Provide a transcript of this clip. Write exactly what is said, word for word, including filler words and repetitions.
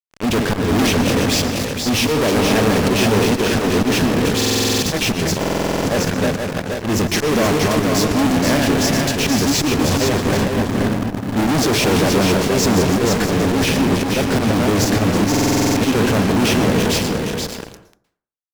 interconvolution layers. We show that we have an additional interconvolution layer section as that it is a trade-off between speed and accuracy to choose a suitable hyperplane. We also show that when replacing the Fourier convolution with upcoming base interconvolution layers,